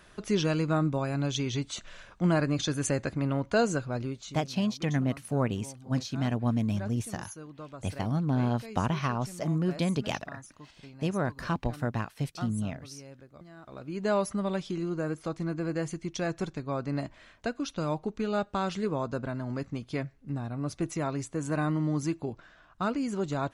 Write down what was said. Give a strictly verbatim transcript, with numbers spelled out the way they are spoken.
Želi vam Bojana Žižić. U narednih šezdesetak minuta, zahvaljujući... That changed in her mid-forties when she met a woman named Lisa. They fell in love, bought a house, and moved in together. They were a couple for about fifteen years. Vida osnovala hiljadu devetsto devedeset četvrte. godine, tako što je okupila pažljivo odabrane umetnike, naravno specijaliste za ranu muziku, ali izvođače